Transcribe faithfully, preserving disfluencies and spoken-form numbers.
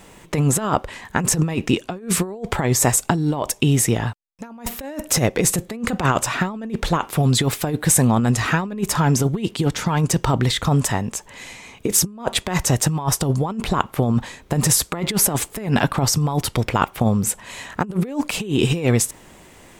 things up and to make the overall process a lot easier. Now, my third tip is to think about how many platforms you're focusing on and how many times a week you're trying to publish content. It's much better to master one platform than to spread yourself thin across multiple platforms. And the real key here is